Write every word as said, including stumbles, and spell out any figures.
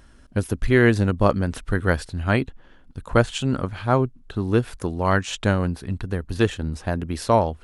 As the piers and abutments progressed in height, the question of how to lift the large stones into their positions had to be solved.